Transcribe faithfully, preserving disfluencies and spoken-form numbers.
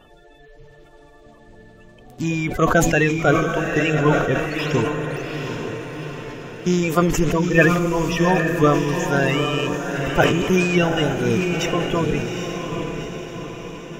E por acaso estaria a estar um bocadinho louco, estou. E vamos então criar aqui um novo jogo, vamos em... Pá, e daí a lenda, isto é um tão grande.